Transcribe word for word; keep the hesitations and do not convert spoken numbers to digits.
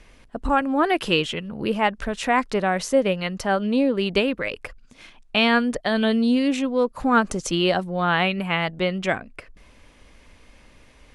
Upon one occasion, we had protracted our sitting until nearly daybreak, and an unusual quantity of wine had been drunk.